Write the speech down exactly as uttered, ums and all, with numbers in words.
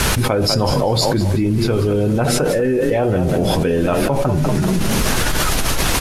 falls noch ausgedehntere Nasse-Erlenbruchwälder vorhanden.